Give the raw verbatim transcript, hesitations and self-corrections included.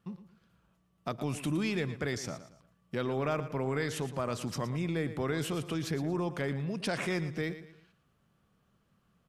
a construir empresa y a lograr progreso para su familia, y por eso estoy seguro que hay mucha gente